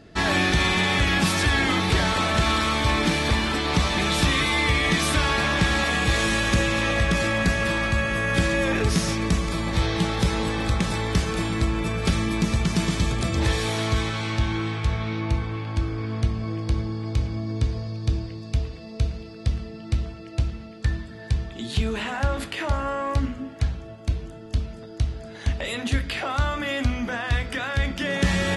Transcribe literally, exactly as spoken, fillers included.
You have come, and you're coming back again.